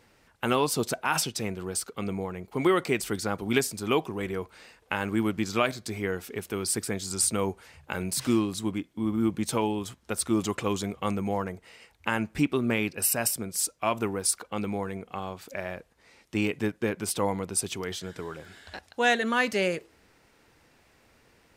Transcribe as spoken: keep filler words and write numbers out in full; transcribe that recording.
and also to ascertain the risk on the morning. When we were kids, for example, we listened to local radio, and we would be delighted to hear if, if there was six inches of snow, and schools would be we would be told that schools were closing on the morning, and people made assessments of the risk on the morning of uh, the, the the the storm or the situation that they were in. Well, in my day,